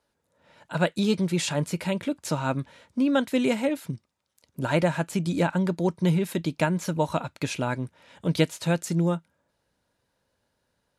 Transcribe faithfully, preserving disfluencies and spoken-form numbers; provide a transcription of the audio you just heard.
Aber irgendwie scheint sie kein Glück zu haben. Niemand will ihr helfen. Leider hat sie die ihr angebotene Hilfe die ganze Woche abgeschlagen. Und jetzt hört sie nur: